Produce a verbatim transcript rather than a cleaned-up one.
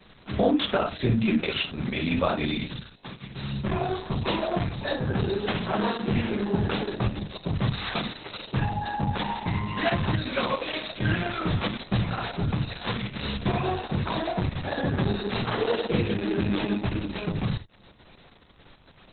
Und das sind die echten Milli Vanillis.